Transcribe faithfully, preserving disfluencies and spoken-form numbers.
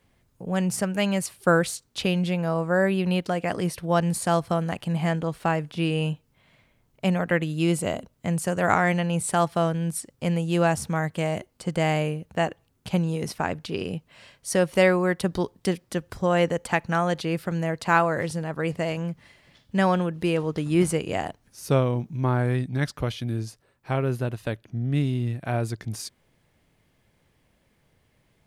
when something is first changing over, you need like at least one cell phone that can handle five G in order to use it. And so there aren't any cell phones in the U S market today that can use five G. So if they were to, bl- to deploy the technology from their towers and everything, no one would be able to use it yet. So my next question is, how does that affect me as a consumer?